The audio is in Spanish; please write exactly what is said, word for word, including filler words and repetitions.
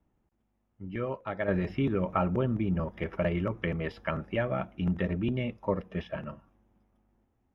yo, agradecido al buen vino que fray Lope me escanciaba, intervine cortesano: